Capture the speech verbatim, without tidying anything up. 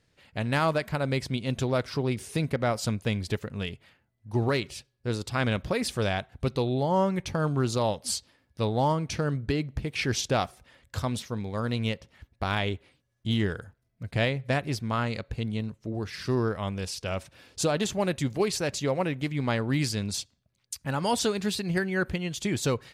And now that kind of makes me intellectually think about some things differently. Great. There's a time and a place for that, but the long-term results, the long-term big picture stuff comes from learning it by ear. Okay? That is my opinion for sure on this stuff. So I just wanted to voice that to you. I wanted to give you my reasons. And I'm also interested in hearing your opinions too. So